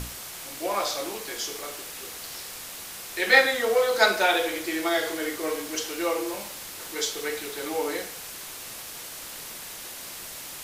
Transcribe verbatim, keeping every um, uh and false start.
buona salute soprattutto. Ebbene, io voglio cantare perché ti rimanga come ricordo in questo giorno, questo vecchio tenore,